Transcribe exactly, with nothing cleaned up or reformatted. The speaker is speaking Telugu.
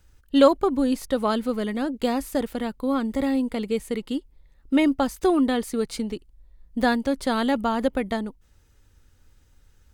లోపభూయిష్ట వాల్వ్ వలన గ్యాస్ సరఫరాకు అంతరాయం కలిగేసరికి మేం పస్తు ఉండాల్సి వచ్చింది, దాంతో చాలా బాధపడ్డాను.